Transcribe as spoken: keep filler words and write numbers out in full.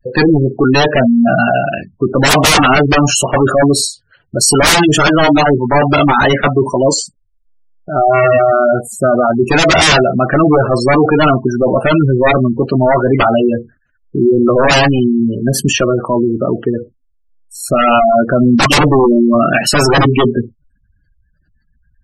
ترمي في الكليه كان كنت بقعد بقى مع ناس بقى مش صحابي خالص، بس لو انا مش عايز اقعد لوحدي فبقعد بقى مع اي حد وخلاص. آه فبعد كده بقى لما كانوا بيهزروا كده انا ما كنتش ببقى فاهم الهزار من كتر ما هو غريب عليا، اللي هو يعني ناس مش شبهي خالص بقى وكده، فكان برضه احساس غريب جدا.